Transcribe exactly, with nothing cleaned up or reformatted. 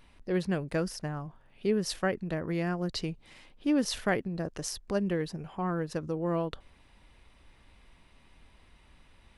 There was no ghost now. He was frightened at reality. He was frightened at the splendors and horrors of the world.